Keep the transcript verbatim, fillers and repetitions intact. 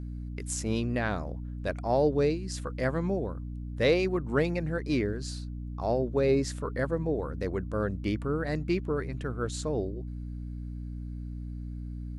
It seemed now that always, forevermore, they would ring in her ears, always, forevermore, they would burn deeper and deeper into her soul.